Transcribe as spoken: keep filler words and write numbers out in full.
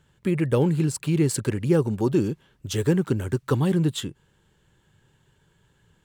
Speed downhill ski ரேசுக்கு ரெடியாகும்போது ஜெகனுக்கு நடுக்கமா இருந்துச்சு.